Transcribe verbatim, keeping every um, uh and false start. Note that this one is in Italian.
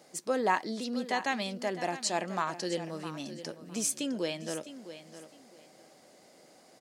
Hezbollah limitatamente al braccio armato del movimento, distinguendolo